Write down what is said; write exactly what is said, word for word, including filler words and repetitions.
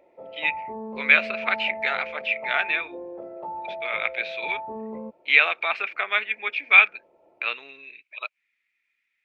que começa a fatigar, a fatigar, né, o, a pessoa, e ela passa a ficar mais desmotivada. Ela não... Ela,